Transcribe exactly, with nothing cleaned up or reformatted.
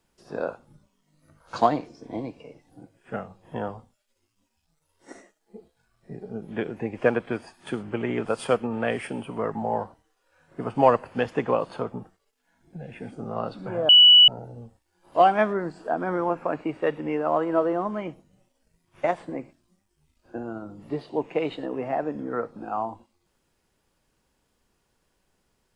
uh, claims in any case. Sure, yeah. Do you think he tended to to believe that certain nations were more, he was more optimistic about certain nations than others? Yeah. Uh, well, I remember, I remember one point he said to me, well, you know, the only ethnic uh, dislocation that we have in Europe now